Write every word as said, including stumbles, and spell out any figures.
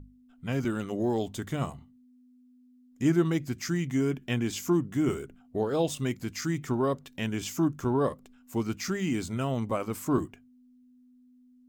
neither in the world to come. Either make the tree good and his fruit good, or else make the tree corrupt and his fruit corrupt, for the tree is known by the fruit.